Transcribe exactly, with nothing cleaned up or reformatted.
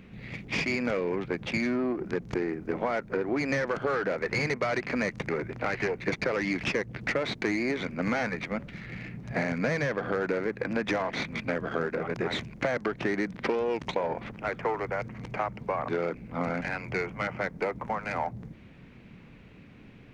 she knows that you, that the, the what, that we never heard of it, anybody connected with it. I just, just tell her you checked the trustees and the management, and they never heard of it, and the Johnsons never heard of it. It's fabricated full cloth. I told her that from top to bottom. Good, all right. And uh, as a matter of fact, Doug Cornell